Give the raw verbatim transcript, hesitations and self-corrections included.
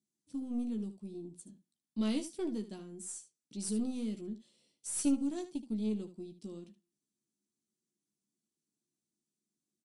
Tu, umilă locuință, maestrul de dans, prizonierul, singuraticul ei locuitor,